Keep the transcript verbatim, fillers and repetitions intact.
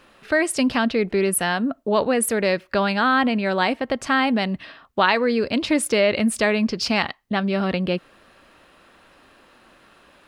first encountered Buddhism, what was sort of going on in your life at the time, and why were you interested in starting to chant Nam Myoho Renge Kyo?